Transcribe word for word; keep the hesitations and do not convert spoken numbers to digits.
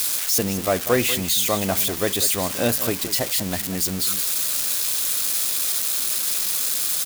sending vibrations strong enough to register on earthquake detection mechanisms.